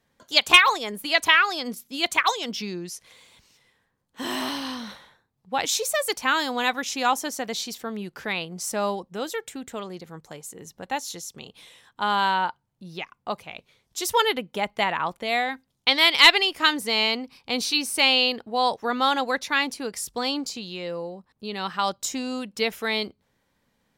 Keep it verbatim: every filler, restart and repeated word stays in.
The Italians, the Italians, the Italian Jews. What she says Italian whenever she also said that she's from Ukraine. So those are two totally different places, but that's just me. Uh, yeah, okay. Just wanted to get that out there. And then Ebony comes in and she's saying, well, Ramona, we're trying to explain to you, you know, how two different